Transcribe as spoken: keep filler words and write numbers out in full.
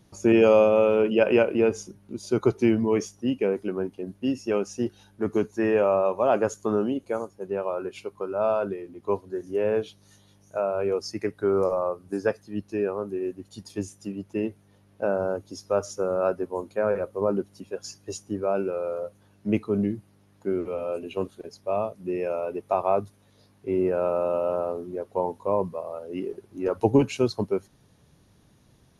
C'est, il euh, y, a, y, a, y a ce côté humoristique avec le Mannequin Peace, il y a aussi le côté euh, voilà, gastronomique, hein, c'est-à-dire euh, les chocolats, les, les gaufres des Lièges. Euh, il y a aussi quelques, euh, des activités, hein, des, des petites festivités euh, qui se passent euh, à des bancaires. Il y a pas mal de petits festivals euh, méconnus que euh, les gens ne connaissent pas, des, euh, des parades. Et euh, il y a quoi encore bah, il y a beaucoup de choses qu'on peut faire.